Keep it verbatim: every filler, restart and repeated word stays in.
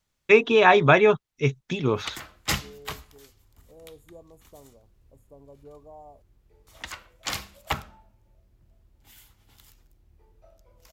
Sé que hay varios estilos. Eh, se llama Ashtanga. Ashtanga Yoga.